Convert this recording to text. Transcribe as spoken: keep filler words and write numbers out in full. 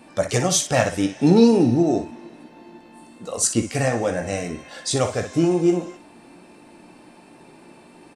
perquè no es perdi ningú dels qui creuen en ell, sinó que tinguin